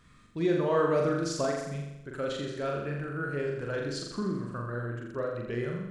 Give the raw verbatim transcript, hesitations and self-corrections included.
Leonora rather dislikes me because she has got it into her head that I disapprove of her marriage with Rodney Bayham.